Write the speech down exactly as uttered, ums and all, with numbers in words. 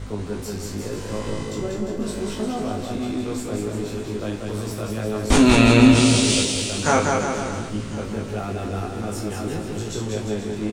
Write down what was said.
tą decyzję, to trzeba ją po prostu szanować i rozstajemy się tutaj, pozostawiając pewne plany na zmiany. Życzę mu jak najlepiej.